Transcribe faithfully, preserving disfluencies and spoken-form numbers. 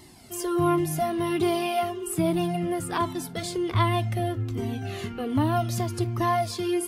It's a warm summer day, I'm sitting in this office wishing I could play. My mom starts to cry, she's